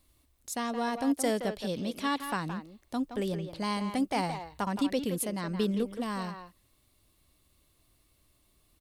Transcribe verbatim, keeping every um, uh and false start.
ทราบว่าต้องเจอกับเหตุไม่คาดฝันต้องเปลี่ยนแพลนตั้งแต่ตอนที่ไปถึงสนามบินลุกลา